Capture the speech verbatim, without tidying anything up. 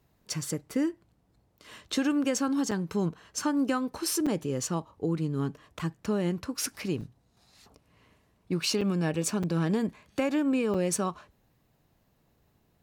차 세트, 주름 개선 화장품 선경 코스메디에서 올인원 닥터앤톡스크림, 욕실 문화를 선도하는 때르미오에서